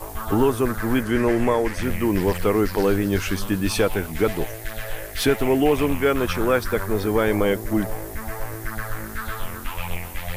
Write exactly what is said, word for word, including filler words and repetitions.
Лозунг выдвинул Мао Цзэдун во второй половине шестидесятых годов. С этого лозунга началась так называемая культура.